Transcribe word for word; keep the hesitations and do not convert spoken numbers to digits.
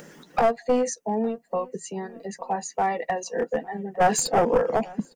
Of these, only Poblacion is classified as urban and the rest are rural.